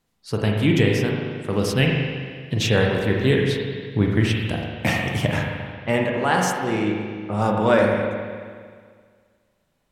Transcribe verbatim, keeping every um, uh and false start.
So thank you, Jason, for listening and sharing with your peers. We appreciate that. Yeah. And lastly, oh boy,